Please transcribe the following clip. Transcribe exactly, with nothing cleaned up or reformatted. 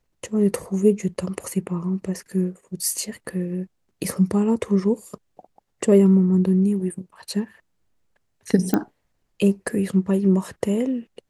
tu vois, de trouver du temps pour ses parents parce que faut se dire que ils sont pas là toujours. Tu vois, il y a un moment donné où ils vont partir C'est ça. et qu'ils sont pas immortels